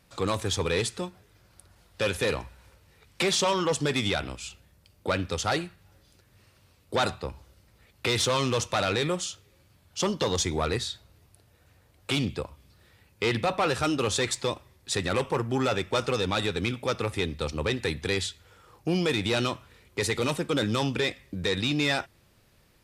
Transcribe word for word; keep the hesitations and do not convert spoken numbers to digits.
¿Conoce sobre esto? Tercero, ¿qué son los meridianos? ¿Cuántos hay? Cuarto, ¿qué son los paralelos? ¿Son todos iguales? Quinto, el Papa Alejandro sexto señaló por bula de cuatro de mayo de mil cuatrocientos noventa y tres un meridiano que se conoce con el nombre de línea